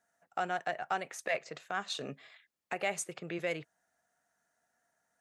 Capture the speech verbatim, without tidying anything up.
un- unexpected fashion, I guess they can be very